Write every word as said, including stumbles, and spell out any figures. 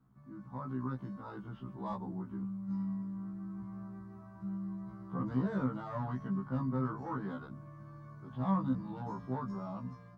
You'd hardly recognize this as lava, would you? From the air now we can become better oriented. The town in the lower foreground